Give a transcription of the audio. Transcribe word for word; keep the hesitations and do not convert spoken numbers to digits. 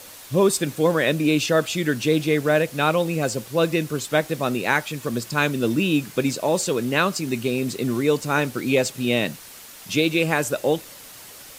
Host and former N B A sharpshooter J J Redick not only has a plugged-in perspective on the action from his time in the league, but he's also announcing the games in real time for E S P N. J J has the ult-